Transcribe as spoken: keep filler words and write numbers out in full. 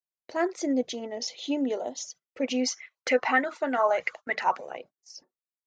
Plants in the genus "Humulus" produce terpenophenolic metabolites.